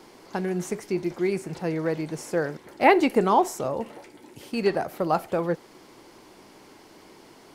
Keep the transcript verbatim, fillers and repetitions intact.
one hundred sixty degrees until you're ready to serve. And you can also heat it up for leftovers.